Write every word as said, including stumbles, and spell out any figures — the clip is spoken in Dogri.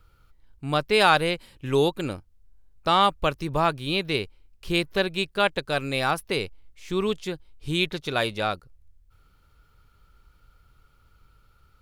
मते हारे लोक न, तां प्रतिभागियें दे खेतर गी घट्ट करने आस्तै शुरू च हीट चलाई जाह्‌ग।